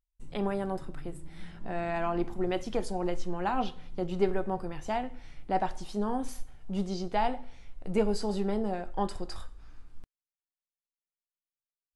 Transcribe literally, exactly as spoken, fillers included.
et moyennes entreprises. Euh, alors les problématiques, elles sont relativement larges. Il y a du développement commercial, la partie finance, du digital, des ressources humaines, euh, entre autres.